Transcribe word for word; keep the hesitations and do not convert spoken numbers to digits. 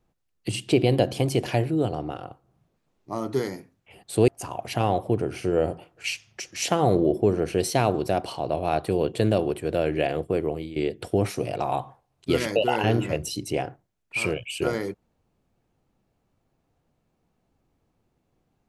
这边的天气太热了嘛，啊，对，所以早上或者是是上午或者是下午再跑的话，就真的我觉得人会容易脱水了，也是对为了安全对对对，起见。是他是。对